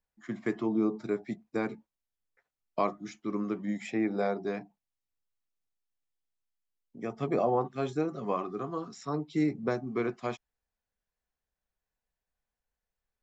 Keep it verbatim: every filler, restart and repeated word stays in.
külfet oluyor, trafikler artmış durumda büyük şehirlerde. Ya tabii avantajları da vardır ama sanki ben böyle taş